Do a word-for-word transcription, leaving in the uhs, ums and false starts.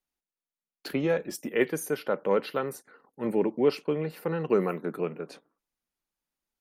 Trier ist die älteste Stadt Deutschlands und wurde ursprünglich von den Römern gegründet.